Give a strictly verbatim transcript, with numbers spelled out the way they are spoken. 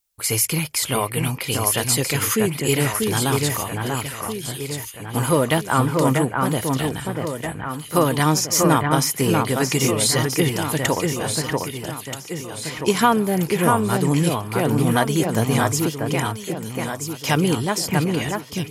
sig skräckslagen omkring för att söka skydd i det öppna landskapet. Hon hörde att Anton ropade efter henne. Hörde hans snabba steg över gruset utanför torpet. I handen kramade hon nyckeln hon hade hittat i hans ficka. Camillas nyckel.